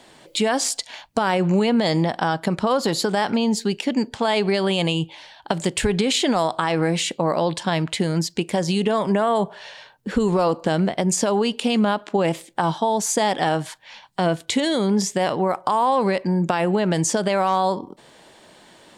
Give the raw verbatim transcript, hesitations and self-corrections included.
just by women uh, composers. So that means we couldn't play really any of the traditional Irish or old-time tunes because you don't know who wrote them. And so we came up with a whole set of of tunes that were all written by women. So they're all